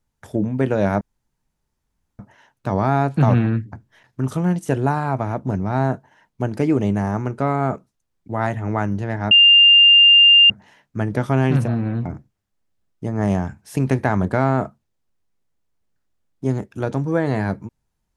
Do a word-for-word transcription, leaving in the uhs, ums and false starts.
คุ้มไปเลยครับแต่ว่าเต่าอือหือมันค่อนข้างที่จะล่าบอะครับเหมือนว่ามันก็อยู่ในน้ำมันก็ว่ายทั้งวันใช่ไหมครับมันก็ค่อนข้างที่จะอือหือยังไงอะสิ่งต่างๆมันก็ยังไงเราต้องพูดว่ายังไงครับ